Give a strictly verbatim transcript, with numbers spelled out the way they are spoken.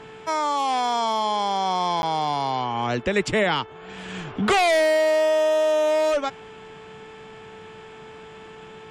El Telechea. ¡Gol!